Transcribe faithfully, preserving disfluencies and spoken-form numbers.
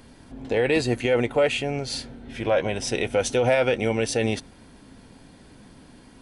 There it is. If you have any questions, if you'd like me to see, if I still have it and you want me to send you